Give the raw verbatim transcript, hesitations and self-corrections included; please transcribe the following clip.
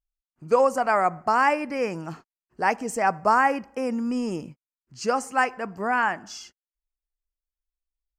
Those that are abiding, like you say, abide in me, just like the branch